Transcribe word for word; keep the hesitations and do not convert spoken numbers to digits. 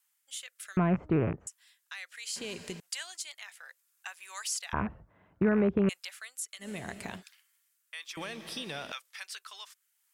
for my students. I appreciate the diligent effort of your staff. You are making a difference in America. And Joanne Kina of Pensacola.